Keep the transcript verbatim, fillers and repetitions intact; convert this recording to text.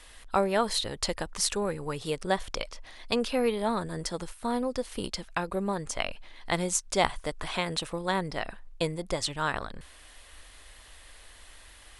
Ariosto took up the story where he had left it, and carried it on until the final defeat of Agramonte and his death at the hands of Orlando in the desert island.